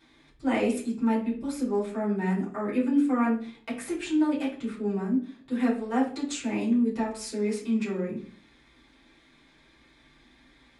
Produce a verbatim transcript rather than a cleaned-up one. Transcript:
place, it might be possible for a man or even for an exceptionally active woman to have left the train without serious injury.